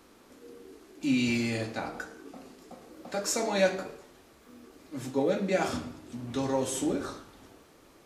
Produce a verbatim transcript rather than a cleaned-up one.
I tak, tak samo jak w gołębiach dorosłych